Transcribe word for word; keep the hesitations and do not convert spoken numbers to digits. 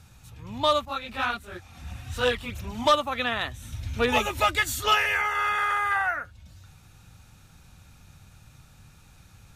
some motherfucking concert. Slayer kicks motherfucking ass. What do you think? Motherfucking Slayer!